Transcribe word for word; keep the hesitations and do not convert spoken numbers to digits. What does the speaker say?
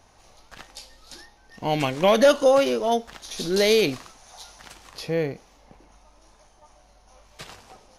Oh my god, they're going off late. Che.